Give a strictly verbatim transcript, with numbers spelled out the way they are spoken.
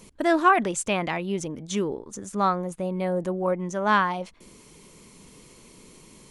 but they'll hardly stand our using the jewels as long as they know the warden's alive.